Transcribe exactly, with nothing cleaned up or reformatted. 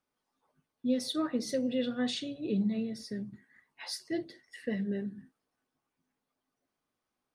Yasuɛ isawel i lɣaci, inna-asen: Ḥesset-d, tfehmem.